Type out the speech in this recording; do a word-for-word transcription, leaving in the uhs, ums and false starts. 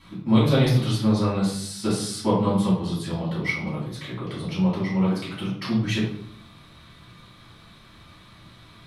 Moim zdaniem jest to też związane ze słabnącą pozycją Mateusza Morawieckiego. To znaczy Mateusz Morawiecki, który czułby się